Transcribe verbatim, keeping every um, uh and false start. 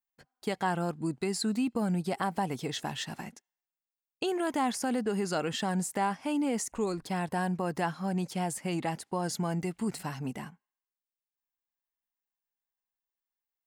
که قرار بود به زودی بانوی اول کشور شود. این را در سال دو هزار و شانزده حین اسکرول کردن با دهانی که از حیرت بازمانده بود فهمیدم.